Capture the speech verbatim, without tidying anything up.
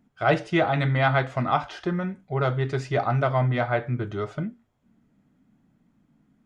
Reicht hier eine Mehrheit von acht Stimmen oder wird es hier anderer Mehrheiten bedürfen?